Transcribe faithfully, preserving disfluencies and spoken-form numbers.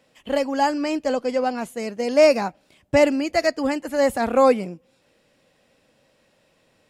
regularmente lo que ellos van a hacer. Delega, permite que tu gente se desarrollen.